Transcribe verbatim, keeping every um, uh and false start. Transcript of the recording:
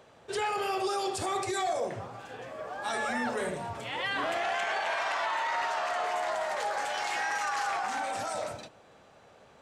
Gentlemen of Little Tokyo, are you ready? Yeah.